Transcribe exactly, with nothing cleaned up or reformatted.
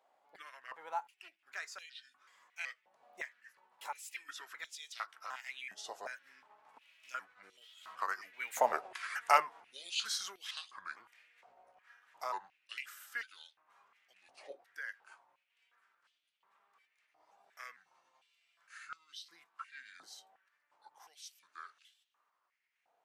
No, I'm happy with that. Okay, so, uh, yeah, you kind of steel yourself against the attack, uh, and you suffer uh, no more kind of ill will from it. Um, whilst this is all happening, um, a figure on the top deck, um, curiously peers across the deck